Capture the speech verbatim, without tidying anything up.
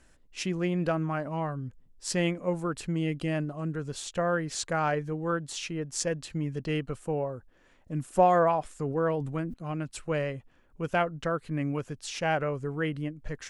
She leaned on my arm, saying over to me again under the starry sky the words she had said to me the day before, and far off the world went on its way, without darkening with its shadow the radiant picture